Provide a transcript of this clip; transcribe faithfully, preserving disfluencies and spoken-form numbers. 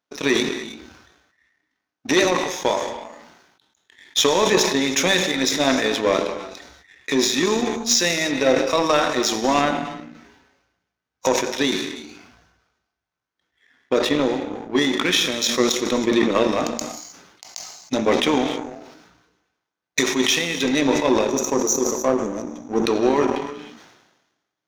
three, they are kuffar. So obviously Trinity in Islam is what? Is you saying that Allah is one of three. But you know, we Christians, first, we don't believe in Allah. Number two, if we change the name of Allah just for the sake of argument with the word